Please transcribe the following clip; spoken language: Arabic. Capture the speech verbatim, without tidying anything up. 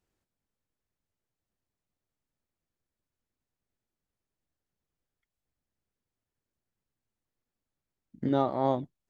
لا اه.